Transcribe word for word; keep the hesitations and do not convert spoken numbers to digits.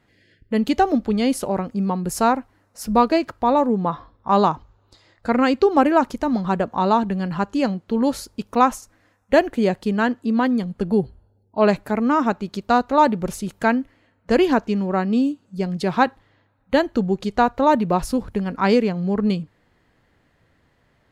Dan kita mempunyai seorang imam besar sebagai kepala rumah, Allah. Karena itu marilah kita menghadap Allah dengan hati yang tulus, ikhlas, dan keyakinan iman yang teguh. Oleh karena hati kita telah dibersihkan dari hati nurani yang jahat dan tubuh kita telah dibasuh dengan air yang murni.